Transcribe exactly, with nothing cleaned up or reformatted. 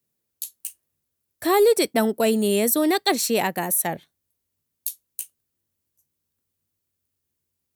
Khalidu Ɗanƙwai ne ya zo na ƙarshe a gasar.